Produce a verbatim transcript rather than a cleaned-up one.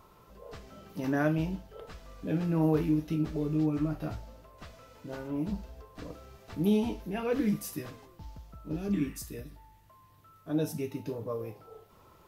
You know what I mean? Let me know what you think about the whole matter. You know what I mean? But me, me I'm gonna do it still. I'm gonna do it still. And let's get it over with.